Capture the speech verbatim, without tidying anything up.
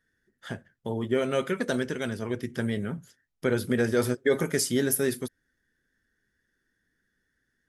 O yo no, creo que también te organizó algo a ti también, ¿no? Pero es- mira, yo, o sea, yo creo que sí, él está dispuesto.